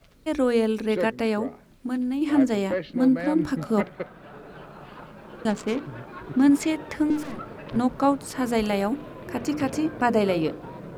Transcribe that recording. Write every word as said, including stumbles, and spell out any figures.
Royal रेगाटायाव मोननै हानजाया मोनफ्रोम फाखोआव गासै मोनसे थोंजों नकआउट साजायलायाव खाथि खाथि बादायलायो।